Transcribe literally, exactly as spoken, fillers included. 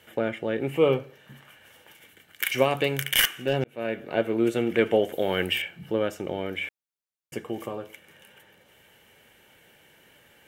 flashlight. And for dropping them, if I ever lose them, they're both orange, fluorescent orange. It's a cool color.